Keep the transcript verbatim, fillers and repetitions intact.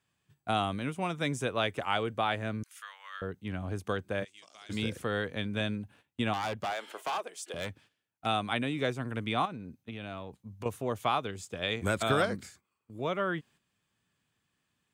Um, and it was one of the things that like I would buy him for, you know, his birthday. He would buy me for, and then, you know, I'd buy him for Father's Day. Um, I know you guys aren't going to be on, you know, before Father's Day. That's um, correct. What are